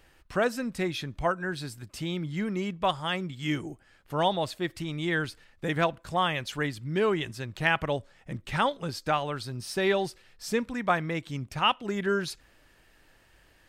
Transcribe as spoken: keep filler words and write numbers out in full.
Presentation Partners is the team you need behind you. For almost fifteen years, they've helped clients raise millions in capital and countless dollars in sales simply by making top leaders